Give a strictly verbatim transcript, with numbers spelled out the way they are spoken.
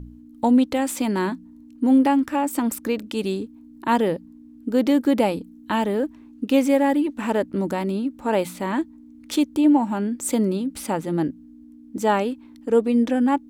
अमिताभ सेनआ मुंदांखा संस्कृतगिरि आरो गोदो गोदाय आरो गेजेरारि भारत मुगानि फरायसा क्षिति म'हन सेननि फिसाजोमोन, जाय रबिन्द्रनाथ